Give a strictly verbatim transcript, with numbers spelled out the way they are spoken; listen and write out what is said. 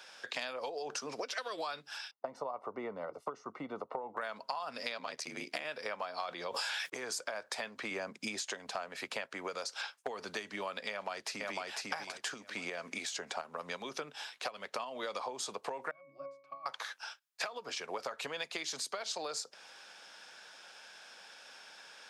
Canada, O O Tunes, whichever one. Thanks a lot for being there. The first repeat of the program on A M I T V and A M I Audio is at ten p.m. Eastern Time. If you can't be with us for the debut on A M I T V, A M I T V at two p.m. Eastern Time. Ramya Muthan, Kelly McDonald, we are the hosts of the program. Let's talk television with our communication specialist.